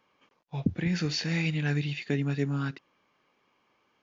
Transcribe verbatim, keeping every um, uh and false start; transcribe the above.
Ho preso sei nella verifica di matematica.